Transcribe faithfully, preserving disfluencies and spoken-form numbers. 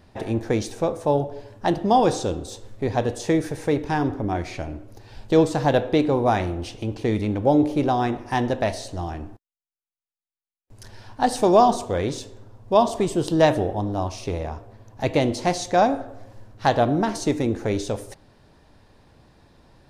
increased footfall, and Morrison's, who had a two for three pound promotion. They also had a bigger range, including the Wonky line and the Best line. As for Raspberries, Raspberries was level on last year. Again, Tesco had a massive increase of